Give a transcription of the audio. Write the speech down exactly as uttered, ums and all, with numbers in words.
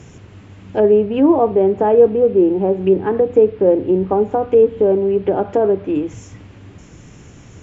A review of the entire building has been undertaken in consultation with the authorities.